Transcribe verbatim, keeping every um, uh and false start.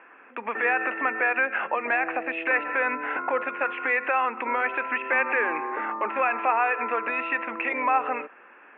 Du bewertest mein Battle und merkst, dass ich schlecht bin, kurze Zeit später und du möchtest mich battlen. Und so ein Verhalten sollte ich hier zum King machen.